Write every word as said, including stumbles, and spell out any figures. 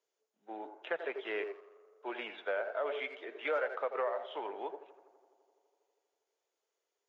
بو کەسێکی پۆلیس بە ئەوژی دیارە کابرا عنسوور بوو